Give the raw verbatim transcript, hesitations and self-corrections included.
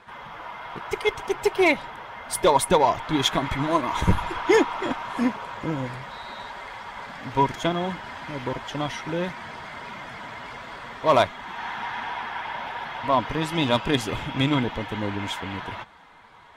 Tiki, tiki, tiki. Steaua, Steaua, tu ești campioana. Borceanu, Borceanașule. Ăla-i. Bă, am prins mingea, am prins-o. Minune pentru noi de niște metri.